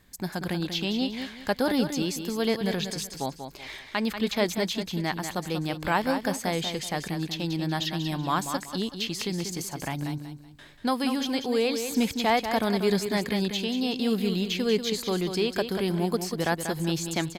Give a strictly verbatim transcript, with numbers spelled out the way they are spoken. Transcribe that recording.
ограничений, которые действовали на Рождество. Они включают значительное ослабление правил, касающихся ограничений на ношение масок и численности собраний. Новый Южный Уэльс смягчает коронавирусные ограничения и увеличивает число людей, которые могут собираться вместе.